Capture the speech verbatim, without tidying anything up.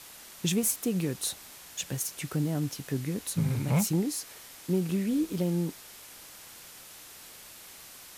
Je vais citer Goethe. Je ne sais pas si tu connais un petit peu Goethe, mm-hmm. Maximus, mais lui, il a une...